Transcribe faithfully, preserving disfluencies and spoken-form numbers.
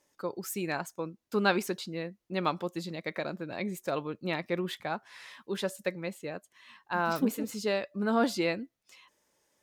ako usína, aspoň tu na Vysočine nemám pocit, že nejaká karanténa existuje, alebo nejaké rúška, už asi tak mesiac. A myslím si, že mnoho žien